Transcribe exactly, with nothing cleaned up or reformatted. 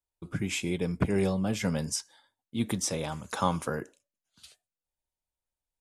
appreciate imperial measurements, you could say I'm a convert.